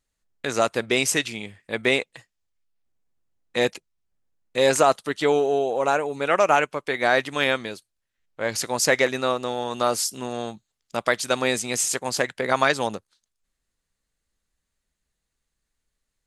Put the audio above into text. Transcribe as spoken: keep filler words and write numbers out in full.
Exato, é bem cedinho. É bem. É, é exato, porque o, o horário, o melhor horário para pegar é de manhã mesmo. É, você consegue ali no, no- nas, no- na parte da manhãzinha, assim, você consegue pegar mais onda.